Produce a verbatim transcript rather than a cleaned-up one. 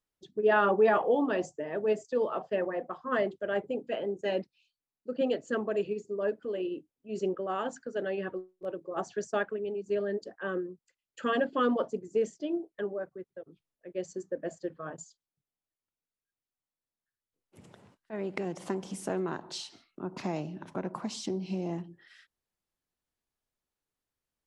we are we are almost there. We're still a fair way behind, but I think for N Z, looking at somebody who's locally using glass, because I know you have a lot of glass recycling in New Zealand, um, trying to find what's existing and work with them, I guess, is the best advice. Very good, thank you so much. Okay, I've got a question here.